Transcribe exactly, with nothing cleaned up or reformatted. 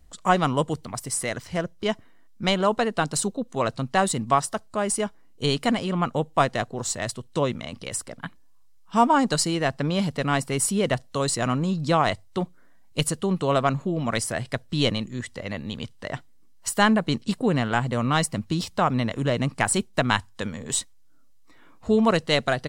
aivan loputtomasti self-helppiä. Meille opetetaan, että sukupuolet on täysin vastakkaisia, eikä ne ilman oppaita ja kursseja istu toimeen keskenään. Havainto siitä, että miehet ja naiset ei siedä toisiaan, on niin jaettu, että se tuntuu olevan huumorissa ehkä pienin yhteinen nimittäjä. Stand-upin ikuinen lähde on naisten pihtaaminen ja yleinen käsittämättömyys. Huumoriteeparit ja